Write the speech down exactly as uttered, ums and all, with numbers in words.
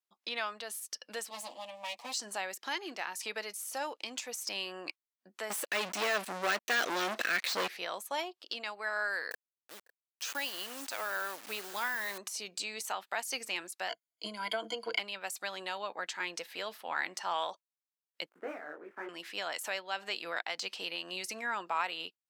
you know, I'm just, this wasn't one of my questions I was planning to ask you, but it's so interesting, this idea of what that lump actually feels like. You know, we're trained or we learn to do self-breast exams, but, you know, I don't think any of us really know what we're trying to feel for until it's there. We finally feel it. So I love that you were educating, using your own body